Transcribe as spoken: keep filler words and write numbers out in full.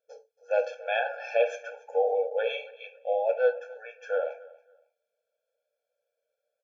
that men have to go away in order to return.